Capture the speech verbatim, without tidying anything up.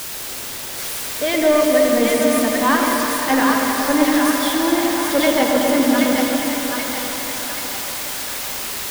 Hello, ça passe. Alors, première question, quelle est ta question de mariage?